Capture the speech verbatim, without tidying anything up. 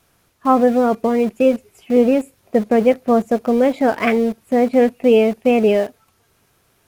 However, upon its release, the project was a commercial and surgical failure.